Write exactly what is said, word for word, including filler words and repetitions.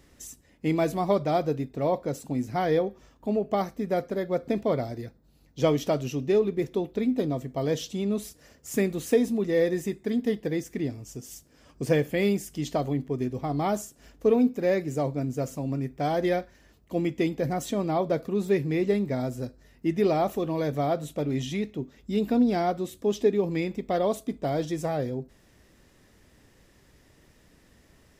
em mais uma rodada de trocas com Israel como parte da trégua temporária. Já o Estado judeu libertou trinta e nove palestinos, sendo seis mulheres e trinta e três crianças. Os reféns que estavam em poder do Hamas foram entregues à organização humanitária Comitê Internacional da Cruz Vermelha em Gaza, e de lá foram levados para o Egito e encaminhados posteriormente para hospitais de Israel.